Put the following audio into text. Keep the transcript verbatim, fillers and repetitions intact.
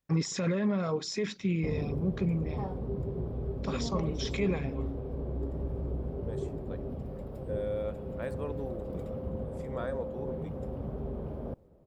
يعني السلامة أو السيفتي آه، ممكن آه، اه تحصل ماشي مشكلة يعني. ماشي طيب. آه عايز برضو، آه، في معايا موتور